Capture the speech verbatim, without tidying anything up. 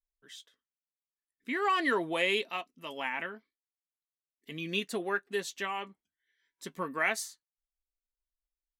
first. If you're on your way up the ladder and you need to work this job to progress,